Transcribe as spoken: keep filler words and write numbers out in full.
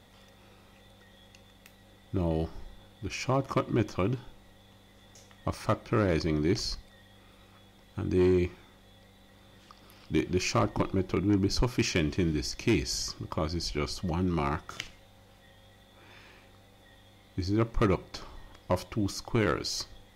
Now the shortcut method of factorizing this, and the, the the shortcut method will be sufficient in this case because it's just one mark. This is a product of two squares,